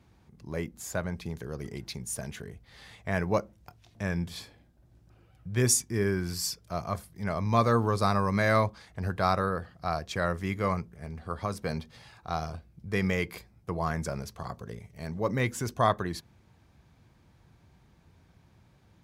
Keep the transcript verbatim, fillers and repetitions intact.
late seventeenth, early eighteenth century. And what, and this is, a, a, you know, a mother, Rossana Romeo, and her daughter, uh, Chiara Vigo, and, and her husband, uh, they make the wines on this property. And what makes this property